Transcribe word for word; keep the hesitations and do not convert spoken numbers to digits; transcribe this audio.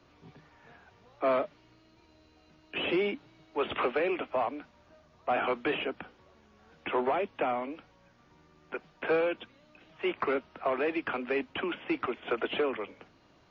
Uh, she was prevailed upon by her bishop to write down the third secret. Our Lady conveyed two secrets to the children.